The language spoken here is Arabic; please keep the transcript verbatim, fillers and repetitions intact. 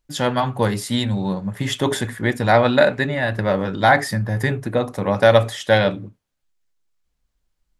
شغال معاهم كويسين ومفيش توكسيك في بيئة العمل، لا الدنيا هتبقى بالعكس، انت هتنتج اكتر وهتعرف تشتغل.